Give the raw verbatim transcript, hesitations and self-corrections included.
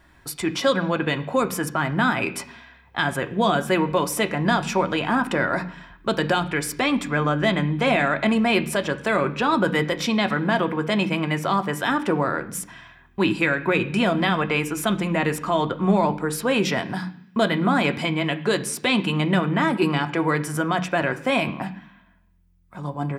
Those two children would have been corpses by night. As it was, they were both sick enough shortly after. But the doctor spanked Rilla then and there, and he made such a thorough job of it that she never meddled with anything in his office afterwards. We hear a great deal nowadays of something that is called moral persuasion. But in my opinion, a good spanking and no nagging afterwards is a much better thing. Rilla wondered